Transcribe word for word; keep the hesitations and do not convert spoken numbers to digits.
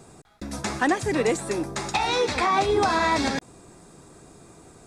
話せるレッスン英会話の